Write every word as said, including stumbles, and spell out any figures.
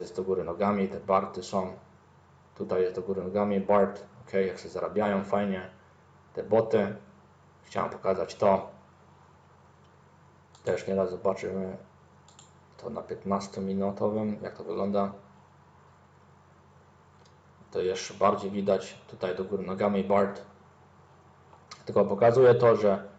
jest do góry nogami, te barty są, tutaj jest do góry nogami, bart, ok, jak się zarabiają fajnie, te boty, chciałem pokazać to, też nieraz zobaczymy to na piętnastominutowym, jak to wygląda, to jeszcze bardziej widać, tutaj do góry nogami, bart, tylko pokazuje to, że